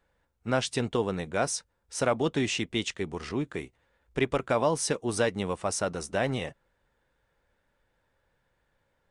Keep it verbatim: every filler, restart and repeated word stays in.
Наш тинтованный ГАЗ с работающей печкой-буржуйкой припарковался у заднего фасада здания,